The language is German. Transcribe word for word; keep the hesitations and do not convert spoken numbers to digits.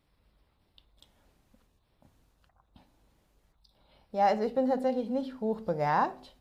Ja, also ich bin tatsächlich nicht hochbegabt.